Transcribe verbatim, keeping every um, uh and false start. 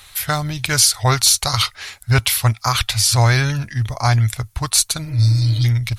förmiges Holzdach wird von acht Säulen über einem verputzten